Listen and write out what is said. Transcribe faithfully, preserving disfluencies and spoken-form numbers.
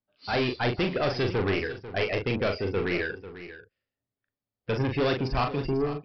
I, I think us as the reader. I, I think us as the reader. Doesn't it feel like he's talking to you?